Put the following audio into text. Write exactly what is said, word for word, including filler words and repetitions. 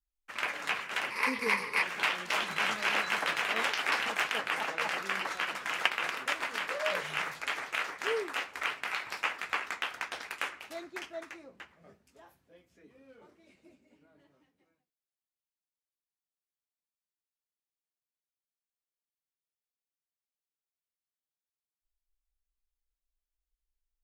Thank you, thank you. Yeah. Thanks to you. Okay.